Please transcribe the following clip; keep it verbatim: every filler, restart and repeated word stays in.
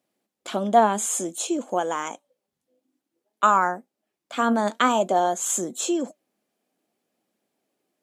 疼得死去活来。二，他们爱得死去活来。